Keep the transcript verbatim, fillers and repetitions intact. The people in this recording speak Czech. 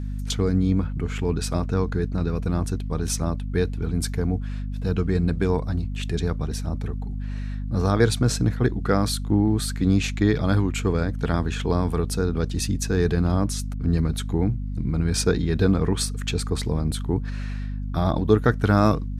Střelením došlo desátého května devatenáct set padesát pět, Vilinskému v té době nebylo ani padesát čtyři roku. Na závěr jsme si nechali ukázku z knížky Anny Hulčové, která vyšla v roce dva tisíce jedenáct v Německu. Jmenuje se Jeden Rus v Československu. A autorka, která